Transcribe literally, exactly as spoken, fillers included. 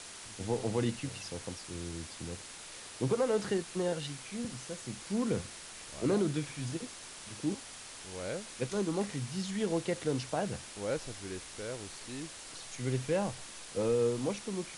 On voit, on voit les cubes qui sont en train de se, de se mettre. Donc on a notre énergie cube, ça c'est cool. On a nos deux fusées, du coup. Ouais. Maintenant il nous manque les dix-huit roquettes launchpad. Ouais, ça je vais les faire aussi. Si tu veux les faire, euh, moi je peux m'occuper